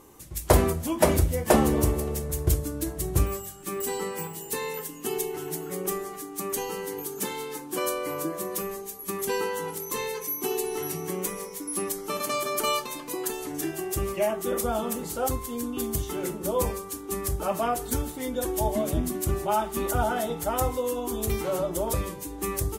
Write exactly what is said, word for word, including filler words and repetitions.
Gather round is something you should know about Two Finger Boy, Mahi Ai Kalo in the Loi.